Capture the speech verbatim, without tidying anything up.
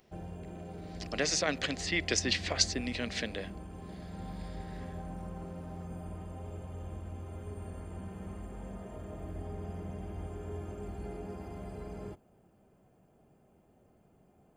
Und das ist ein Prinzip, das ich faszinierend finde.